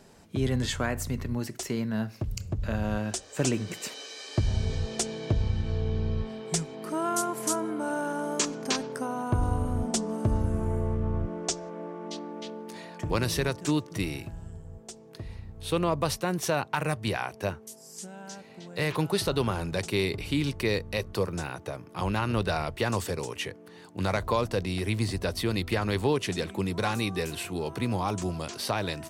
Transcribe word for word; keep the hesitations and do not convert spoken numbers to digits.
hier in der Schweiz mit der Musikszene äh, verlinkt. Buonasera a tutti. Sono abbastanza arrabbiata. È con questa domanda che Hilke è tornata a un anno da Piano Feroce, una raccolta di rivisitazioni piano e voce di alcuni brani del suo primo album Silent